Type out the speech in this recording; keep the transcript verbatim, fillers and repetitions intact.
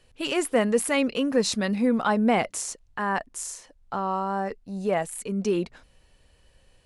He is then the same Englishman whom I met at... Ah, uh, yes, indeed.